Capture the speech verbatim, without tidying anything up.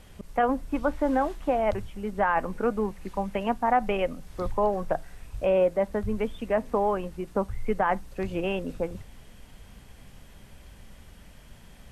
Então, se você não quer utilizar um produto que contenha parabenos por conta é, dessas investigações de toxicidade estrogênica,